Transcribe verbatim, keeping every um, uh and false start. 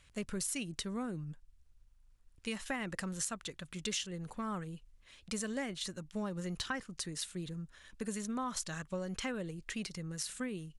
They proceed to Rome. The affair becomes a subject of judicial inquiry. It is alleged that the boy was entitled to his freedom because his master had voluntarily treated him as free.